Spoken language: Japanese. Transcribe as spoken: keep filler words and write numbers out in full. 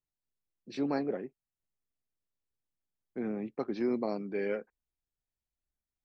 じゅうまん円ぐらい。うん、一泊じゅうまんで、